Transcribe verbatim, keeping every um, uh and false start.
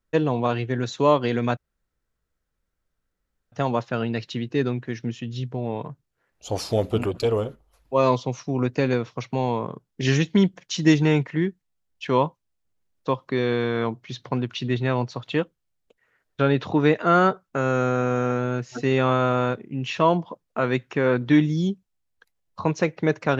on va arriver le soir et le matin, on va faire une activité. Donc, euh, je me suis dit, bon, euh, On s'en fout un peu de on- l'hôtel, ouais. ouais, on s'en fout. L'hôtel, euh, franchement, euh, j'ai juste mis petit déjeuner inclus, tu vois, histoire qu'on puisse prendre le petit déjeuner avant de sortir. J'en ai trouvé un, euh, c'est euh, une chambre avec euh, deux lits, trente-cinq mètres carrés.